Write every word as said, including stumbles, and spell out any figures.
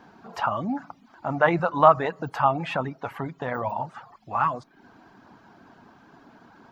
tongue, and they that love it, the tongue, shall eat the fruit thereof. Wow.